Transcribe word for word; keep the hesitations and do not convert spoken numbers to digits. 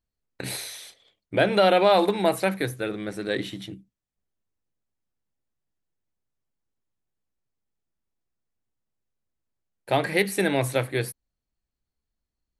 Ben de araba aldım, masraf gösterdim mesela iş için. Kanka hepsini masraf göster.